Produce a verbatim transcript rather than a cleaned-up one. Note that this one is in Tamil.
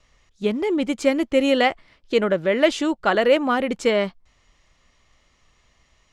என்ன மிதிச்சேன்னு தெரியல, என்னோட வெள்ளை ஷூ கலரே மாறிடுச்சே.